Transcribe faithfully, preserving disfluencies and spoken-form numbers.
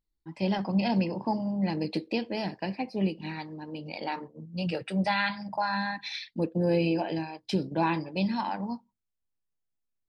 Thế là có nghĩa là mình cũng không làm việc trực tiếp với cả các khách du lịch Hàn mà mình lại làm như kiểu trung gian qua một người gọi là trưởng đoàn ở bên họ đúng không?